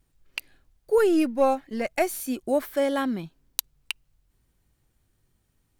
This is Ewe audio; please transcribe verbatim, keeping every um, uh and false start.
Ku yibɔ le esi wofe la me.